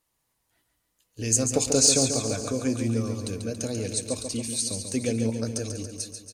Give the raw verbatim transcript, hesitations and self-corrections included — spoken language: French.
Les importations par la Corée du Nord de matériel sportif sont également interdites.